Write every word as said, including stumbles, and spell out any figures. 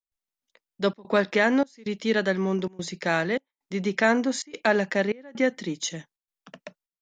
Dopo qualche anno si ritira dal mondo musicale, dedicandosi alla carriera di attrice.